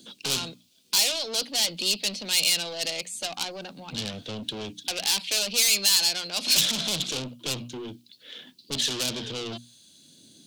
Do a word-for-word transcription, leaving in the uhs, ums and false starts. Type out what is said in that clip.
Um, I don't look that deep into my analytics, so I wouldn't want to. Yeah, don't do it. After hearing that, I don't know if I don't, don't do it. It's a rabbit hole.